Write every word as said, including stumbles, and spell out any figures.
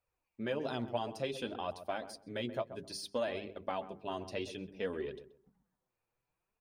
Mill and plantation artifacts make up the display about the plantation period.